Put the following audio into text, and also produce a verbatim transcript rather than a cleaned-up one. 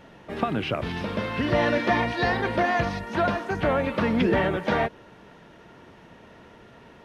Pfanne schafft.